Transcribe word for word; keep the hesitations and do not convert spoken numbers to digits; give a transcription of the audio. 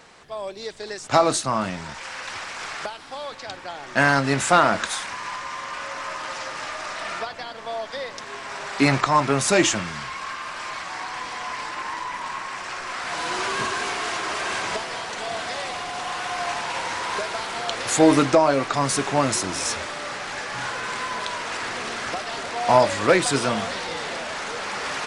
Palestine. And in fact, in compensation, for the dire consequences of racism